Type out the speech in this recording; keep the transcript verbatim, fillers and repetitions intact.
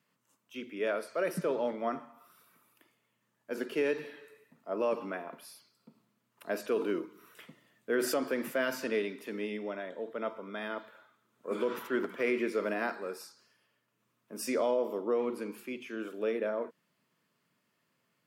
G P S, but I still own one. As a kid, I loved maps. I still do. There's something fascinating to me when I open up a map or look through the pages of an atlas and see all the roads and features laid out.